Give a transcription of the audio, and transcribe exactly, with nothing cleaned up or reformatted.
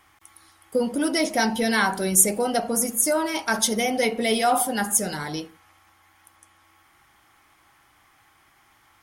Conclude il campionato in seconda posizione accedendo ai play-off nazionali.